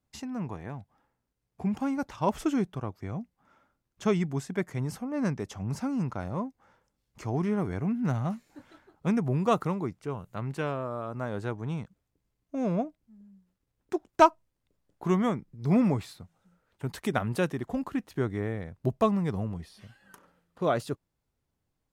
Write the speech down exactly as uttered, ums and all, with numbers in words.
씻는 거예요. 곰팡이가 다 없어져 있더라고요. 저 이 모습에 괜히 설레는데 정상인가요? 겨울이라 외롭나? 근데 뭔가 그런 거 있죠. 남자나 여자분이 어? 뚝딱? 그러면 너무 멋있어. 전 특히 남자들이 콘크리트 벽에 못 박는 게 너무 멋있어요. 그거 아시죠?